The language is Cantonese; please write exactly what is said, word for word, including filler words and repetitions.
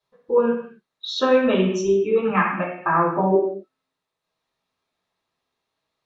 般，雖未至於壓力爆煲